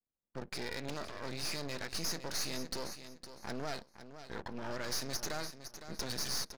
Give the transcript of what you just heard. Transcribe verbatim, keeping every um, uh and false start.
porque en un origen era quince por ciento anual, pero como ahora es semestral, entonces es